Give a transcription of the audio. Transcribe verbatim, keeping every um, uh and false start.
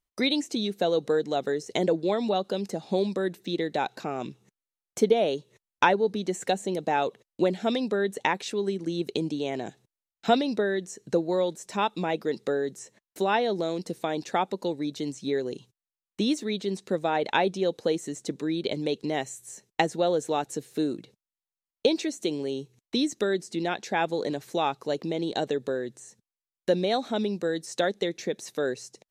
Greetings to you, fellow bird lovers, and a warm welcome to home bird feeder dot com. Today, I will be discussing about when hummingbirds actually leave Indiana. Hummingbirds, the world's top migrant birds, fly alone to find tropical regions yearly. These regions provide ideal places to breed and make nests, as well as lots of food. Interestingly, these birds do not travel in a flock like many other birds. The male hummingbirds start their trips first,